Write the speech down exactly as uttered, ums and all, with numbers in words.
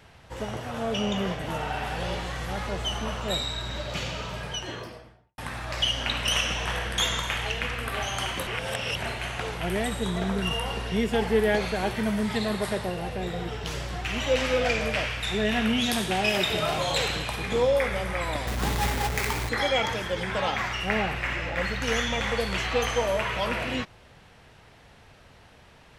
ಅದೇ ಮುಂದಿನ ನೀ ಸರ್ಜರಿ ಆಗುತ್ತೆ ಆಕಿನ ಮುಂಚೆ ನೋಡ್ಬೇಕಾಯ್ತವ ಆಟ ಅಲ್ಲ ಏನೋ ನೀಗೇನೋ ಗಾಯ ಆಯ್ತು ಇದು ನಾನು ಕ್ರಿಕೆಟ್ ಆಡ್ತಾ ಇದ್ದೆ ನಿಂತರ ಹಾಂ ಒಂದ್ಸತಿ ಏನು ಮಾಡ್ಬಿಟ್ಟೆ ಮಿಸ್ಟೇಕು ಕಾಂಕ್ರೀಟ್